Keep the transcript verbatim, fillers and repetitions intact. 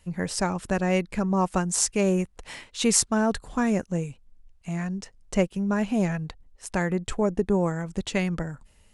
herself that I had come off unscathed, she smiled quietly and, taking my hand, started toward the door of the chamber.